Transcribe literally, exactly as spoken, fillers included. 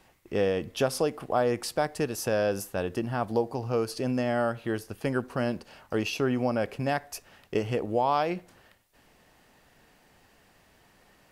It, just like I expected, it says that it didn't have localhost in there. Here's the fingerprint. Are you sure you want to connect? It hit Y.